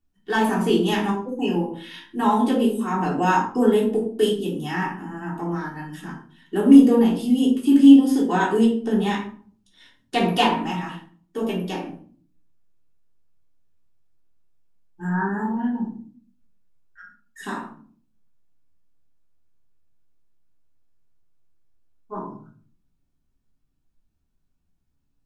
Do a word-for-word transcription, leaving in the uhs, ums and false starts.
ลายสามสีเนี่ยน้องผู้มิวน้องจะมีความแบบว่าตัวเล็กปุกปิกอย่างเงี้ยอ่าประมาณนั้นค่ะแล้วมีตัวไหนที่พี่ที่พี่รู้สึกว่าเอ้ยตัวเนี้ยแก่นแก่นไหมคะตัวแก่นแก่นอ่าค่ะอ๋อ